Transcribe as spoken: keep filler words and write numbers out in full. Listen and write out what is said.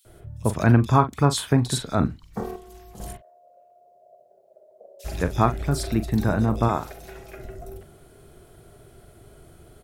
Auf einem Parkplatz fängt es an. Der Parkplatz liegt hinter einer Bar.